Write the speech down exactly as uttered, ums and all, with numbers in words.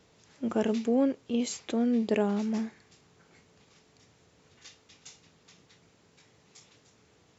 горбун из тондрамма